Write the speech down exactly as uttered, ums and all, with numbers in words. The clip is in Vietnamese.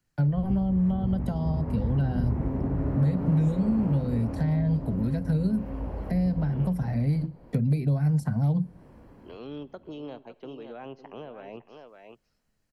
nó nó nó nó cho kiểu là bếp nướng rồi than củi các thứ. Thế bạn có phải chuẩn bị đồ ăn sẵn không? Ừ, tất nhiên là phải chuẩn bị đồ ăn sẵn rồi bạn.